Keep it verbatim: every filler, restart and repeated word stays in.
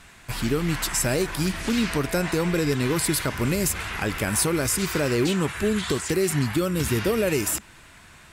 Hiromichi Saeki, un importante hombre de negocios japonés, alcanzó la cifra de uno punto tres millones de dólares.